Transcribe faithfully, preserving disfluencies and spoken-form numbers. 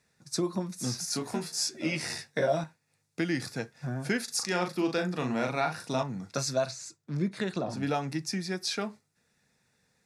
Zukunfts... Zukunfts-Ich ja. beleuchten. Ja. fünfzig Jahre Duodendron wäre recht lang. Das wäre wirklich lang. Also wie lange gibt es uns jetzt schon?